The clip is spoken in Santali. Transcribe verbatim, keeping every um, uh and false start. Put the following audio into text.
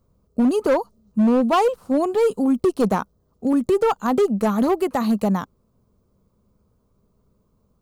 ᱩᱱᱤ ᱫᱚ ᱢᱳᱵᱟᱭᱤᱞ ᱯᱷᱳᱱ ᱨᱮᱭ ᱩᱞᱴᱤ ᱠᱮᱫᱟ ᱾ ᱩᱞᱴᱤ ᱫᱚ ᱟᱹᱰᱤ ᱜᱟᱲᱚ ᱜᱮ ᱛᱟᱦᱮᱸ ᱠᱟᱱᱟ ᱾